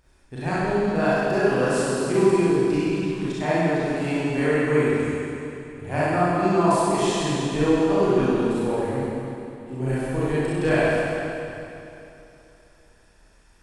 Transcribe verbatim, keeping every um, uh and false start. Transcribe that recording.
It happened that Daedalus was guilty of a deed which angered the king very greatly. It had not been auspicious to build other buildings for him. He would have put him to death.